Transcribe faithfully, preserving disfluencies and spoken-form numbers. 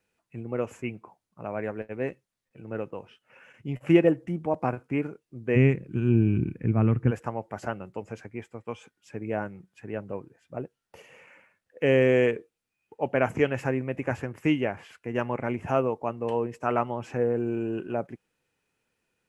el número cinco, a la variable b, el número dos. Infiere el tipo a partir del el valor que le estamos pasando. Entonces aquí estos dos serían, serían dobles, ¿vale? Eh, operaciones aritméticas sencillas que ya hemos realizado cuando instalamos el, la aplicación